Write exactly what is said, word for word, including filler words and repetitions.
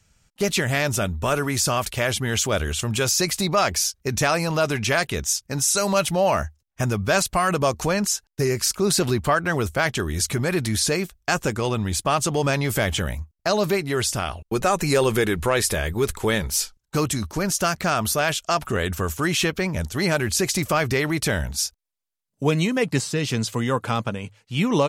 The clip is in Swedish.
Get your hands on buttery soft cashmere sweaters from just sixty bucks, Italian leather jackets, and so much more. And the best part about Quince, they exclusively partner with factories committed to safe, ethical, and responsible manufacturing. Elevate your style without the elevated price tag with Quince. Go to quince.com slash upgrade for free shipping and three sixty-five day returns. When you make decisions for your company, you look